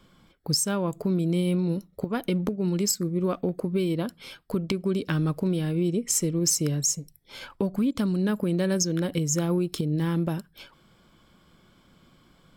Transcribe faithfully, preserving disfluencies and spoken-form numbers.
ku ssaawa kkumi n'emu kuba ebbugumu lisuubirwa okubeera ku diguli amakumi abiri Celsius. Okuyita mu nnaku endala zonna eza wiiki ennamba